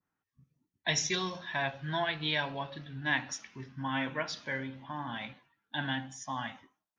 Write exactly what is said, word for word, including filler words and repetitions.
I still have no idea what to do next with my Raspberry Pi, Emma sighed.